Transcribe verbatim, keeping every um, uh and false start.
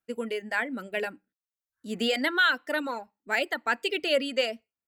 கொண்டிருந்தாள் மங்களம். இது என்னம்மா அக்கிரமம்? வயத்த பத்திக்கிட்டு எரியுதே.